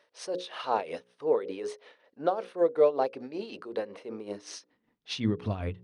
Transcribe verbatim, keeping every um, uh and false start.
Such high authority is not for a girl like me, good Anthemius, she replied.